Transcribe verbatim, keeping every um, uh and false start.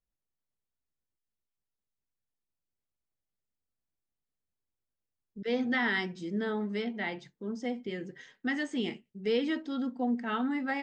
Verdade, não, verdade, com certeza. Mas assim, veja tudo com calma e vai